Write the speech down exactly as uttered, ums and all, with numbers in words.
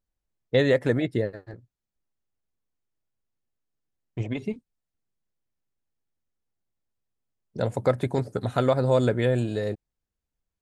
هي دي اكله بيتي يعني. مش بيتي. انا فكرت يكون في محل واحد هو اللي بيبيع